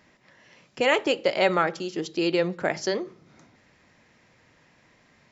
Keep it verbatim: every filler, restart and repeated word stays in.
Can I Take The M R T to Stadium Crescent